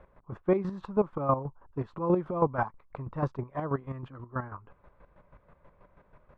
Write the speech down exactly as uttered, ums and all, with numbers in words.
With faces to the foe, they slowly fell back, contesting every inch of ground.